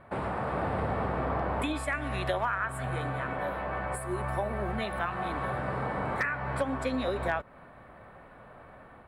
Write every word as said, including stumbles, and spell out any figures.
丁香鱼的话，它是远洋的，属于澎湖那方面的，它中间有一条